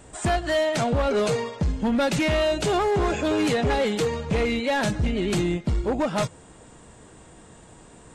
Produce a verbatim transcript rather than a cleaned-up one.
سدين وضو هما جيدو وحوية هاي جيانتي وقهب